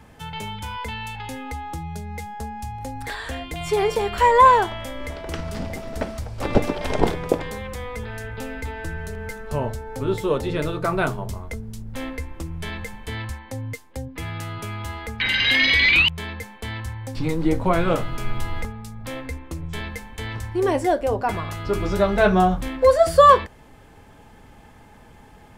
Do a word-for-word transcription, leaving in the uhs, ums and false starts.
情人节快乐！哦，不是所有机器人都是钢弹好吗？情人节快乐！你买这个给我干嘛？这不是钢弹吗？我是说。